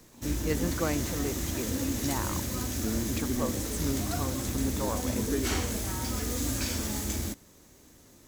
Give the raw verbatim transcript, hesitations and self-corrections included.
He isn't going to live here now, interposed smooth tones from the doorway.